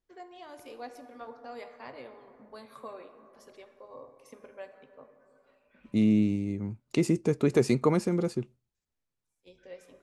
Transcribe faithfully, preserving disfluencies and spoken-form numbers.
Entretenido, sí, igual siempre me ha gustado viajar, es un, un buen hobby, un pasatiempo que siempre practico. ¿Y qué hiciste? ¿Estuviste cinco meses en Brasil? Y esto de